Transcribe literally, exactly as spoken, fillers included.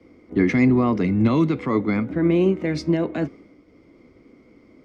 They're trained well, they know the program. For me, there's no other